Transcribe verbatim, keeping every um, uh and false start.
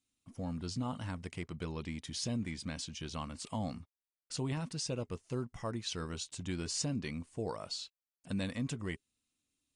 Form does not have the capability to send these messages on its own, so we have to set up a third-party service to do the sending for us, and then integrate